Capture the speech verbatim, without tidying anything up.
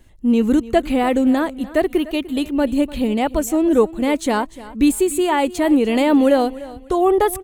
निवृत्त खेळाडूंना इतर क्रिकेट लीगमध्ये खेळण्यापासून रोखण्याच्या बी सी सी आयच्या निर्णयामुळं तोंडच